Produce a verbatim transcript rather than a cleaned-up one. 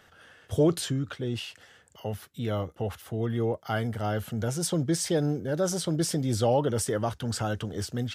prozyklisch auf ihr Portfolio eingreifen. Das ist so ein bisschen, ja, das ist so ein bisschen die Sorge, dass die Erwartungshaltung ist, Mensch,